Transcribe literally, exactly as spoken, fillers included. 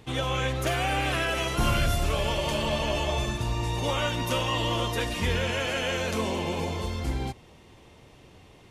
Yo entero nuestro, cuánto te quiero.